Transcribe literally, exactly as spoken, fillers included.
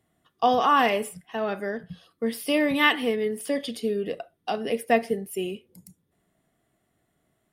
All eyes, however, were staring at him in certitude of expectancy.